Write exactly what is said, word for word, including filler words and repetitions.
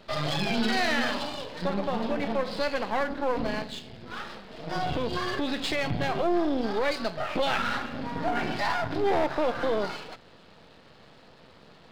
Yeah. Talk about twenty-four seven hardcore match. Who, who's the champ now? Ooh, right in the butt. Whoa.